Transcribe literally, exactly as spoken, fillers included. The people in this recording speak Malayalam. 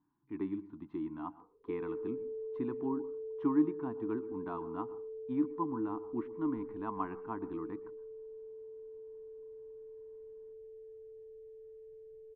ഇടയിൽ സ്ഥിതി ചെയ്യുന്ന കേരളത്തിൽ ചിലപ്പോൾ ചുഴലിക്കാറ്റുകൾ ഉണ്ടാവുന്ന ഈർപ്പമുള്ള ഉഷ്ണമേഖല മഴക്കാടുകളുടെ